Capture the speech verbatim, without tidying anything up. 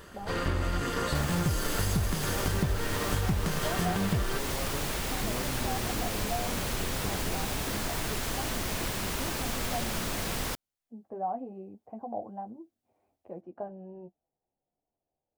Từ đó thì thấy không ổn lắm, kiểu, chỉ cần